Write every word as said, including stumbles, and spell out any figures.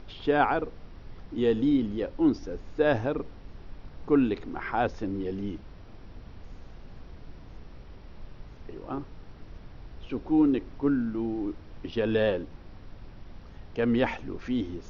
الشاعر يليل يا أنثى الساهر كلك محاسن يليل. أيوة. سكونك كله جلال كم يحلو فيه